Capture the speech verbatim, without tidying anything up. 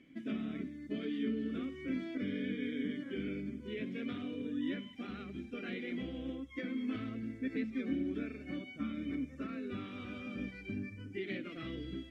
Tak stojí na streken, je ze malje paard, så deilig måkemat, med fiskehoder og tangsalat. De vet at alt